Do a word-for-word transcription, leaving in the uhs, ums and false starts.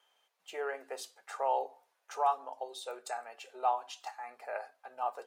During this patrol, Drum also damaged a large tanker, another